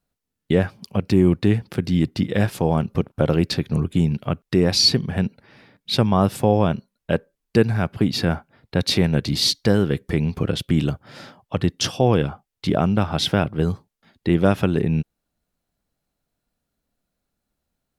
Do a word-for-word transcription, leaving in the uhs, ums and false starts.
Ja, og det er jo det, fordi at de er foran på batteriteknologien, og det er simpelthen så meget foran, at den her pris her, der tjener de stadigvæk penge på deres biler, og det tror jeg, de andre har svært ved. Det er i hvert fald en